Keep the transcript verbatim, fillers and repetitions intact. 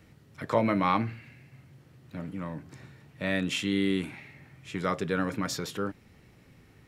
I called my mom, you know, and she, she was out to dinner with my sister.